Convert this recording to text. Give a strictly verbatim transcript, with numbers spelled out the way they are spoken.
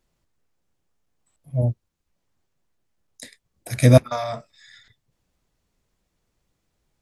اه. انت كده